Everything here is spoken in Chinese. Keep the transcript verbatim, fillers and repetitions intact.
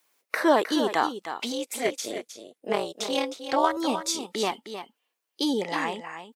刻意的逼自己每天多念几遍，一来